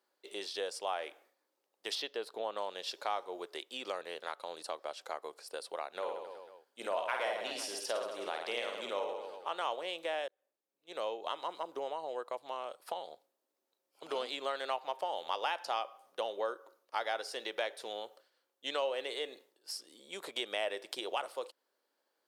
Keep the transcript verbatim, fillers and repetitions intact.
is just like the shit that's going on in Chicago with the e-learning, and I can only talk about Chicago because that's what I know. You know, I got nieces telling me like, damn, you know, oh no, we ain't got, you know, I'm I'm, I'm doing my homework off my phone. I'm doing e-learning off my phone. My laptop don't work. I got to send it back to them. You know, and, and you could get mad at the kid. Why the fuck?